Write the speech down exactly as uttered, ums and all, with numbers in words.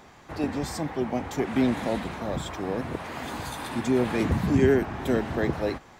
They just simply went to it being called the Cross Tour. You do have a clear third brake light